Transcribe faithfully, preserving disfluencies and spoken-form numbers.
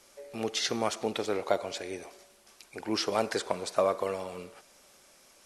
muchísimos más puntos de los que ha conseguido. Incluso antes, cuando estaba con